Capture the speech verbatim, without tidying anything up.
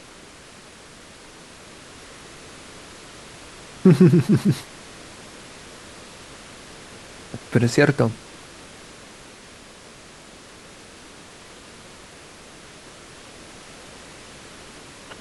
Pero es cierto.